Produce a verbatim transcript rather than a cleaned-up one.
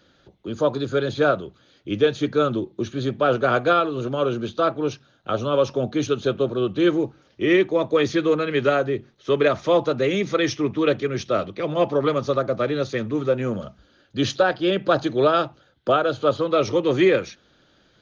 com enfoque diferenciado, identificando os principais gargalos, os maiores obstáculos, as novas conquistas do setor produtivo e com a conhecida unanimidade sobre a falta de infraestrutura aqui no estado, que é o maior problema de Santa Catarina, sem dúvida nenhuma. Destaque em particular para a situação das rodovias.